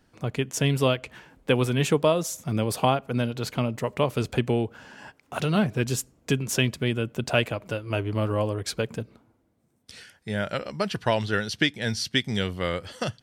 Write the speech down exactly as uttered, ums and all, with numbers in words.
Like it seems like there was initial buzz and there was hype and then it just kind of dropped off as people, I don't know, there just didn't seem to be the, the take-up that maybe Motorola expected. Yeah, a, a bunch of problems there. And, speak, and speaking of uh,